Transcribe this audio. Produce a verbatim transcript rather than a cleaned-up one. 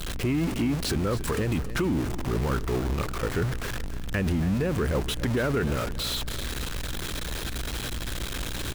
"He eats enough for any two," remarked Old Nutcracker, "and he never helps to gather nuts."